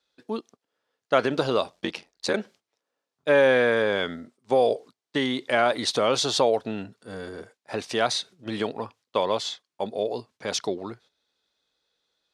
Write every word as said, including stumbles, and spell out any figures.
ud. Der er dem, der hedder Big Ten, øh, hvor det er i størrelsesorden øh, halvfjerds millioner dollars om året per skole.